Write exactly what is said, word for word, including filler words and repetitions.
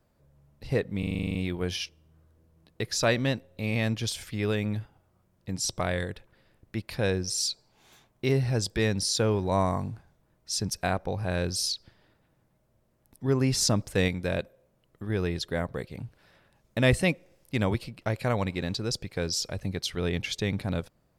hit me was excitement and just feeling inspired, because it has been so long since Apple has released something that really is groundbreaking. And I think, you know, we could, I kind of want to get into this because I think it's really interesting, kind of